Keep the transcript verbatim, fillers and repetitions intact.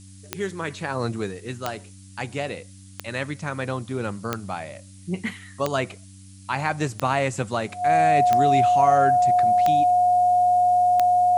here's my challenge with it is like, I get it. And every time I don't do it, I'm burned by it. But like, I have this bias of like, eh, it's really hard to compete